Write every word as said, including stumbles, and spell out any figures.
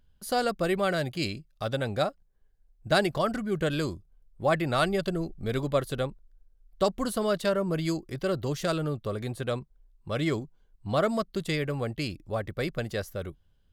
సాల పరిమాణానికి అదనంగా, దాని కాంట్రిబ్యూటర్లు వాటి నాణ్యతను మెరుగుపరచడం, తప్పుడు సమాచారం మరియు ఇతర దోషాలను తొలగించడం మరియు మరమ్మత్తు చేయడం వంటి వాటిపై పనిచేస్తారు.